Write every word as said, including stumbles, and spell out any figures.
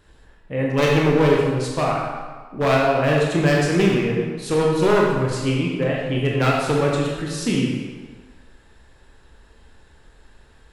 and led him away from the spot, while as to Maximilian, so absorbed was he that he had not so much as perceived